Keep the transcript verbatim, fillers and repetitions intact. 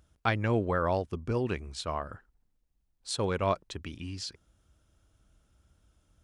I know where all the buildings are, so it ought to be easy.